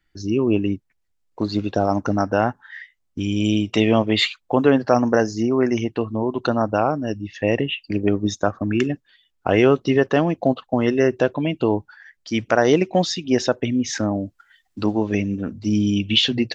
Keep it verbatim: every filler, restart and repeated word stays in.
Brasil, ele inclusive está lá no Canadá. E teve uma vez que, quando eu ainda estava no Brasil, ele retornou do Canadá, né, de férias, ele veio visitar a família. Aí eu tive até um encontro com ele, ele até comentou que para ele conseguir essa permissão do governo de visto de